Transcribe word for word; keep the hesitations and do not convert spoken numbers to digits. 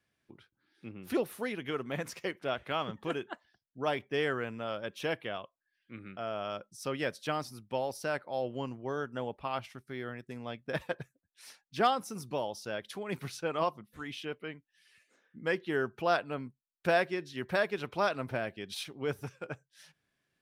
mm-hmm. feel free to go to manscaped dot com and put it right there in uh, at checkout. Mm-hmm. Uh, so yeah, it's Johnson's Ball Sack, all one word, no apostrophe or anything like that. Johnson's Ball Sack, twenty percent off and free shipping. Make your platinum package, your package a platinum package with